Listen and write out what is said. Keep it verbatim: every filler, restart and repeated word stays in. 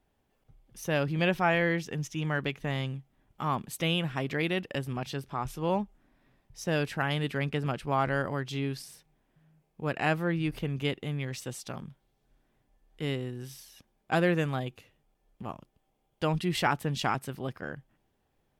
So humidifiers and steam are a big thing. Um, staying hydrated as much as possible. So trying to drink as much water or juice, whatever you can get in your system is, other than like, well, don't do shots and shots of liquor.